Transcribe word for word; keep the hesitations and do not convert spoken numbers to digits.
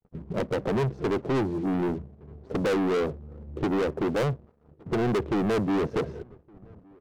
apartament, să recuzi să dai chiria cuiva, spunând de chei mod D S S.